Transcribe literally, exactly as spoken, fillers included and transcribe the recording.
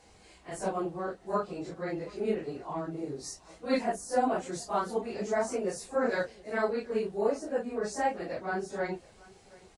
and someone work, working to bring the community our news. We've had so much response. We'll be addressing this further in our weekly Voice of the Viewer segment that runs during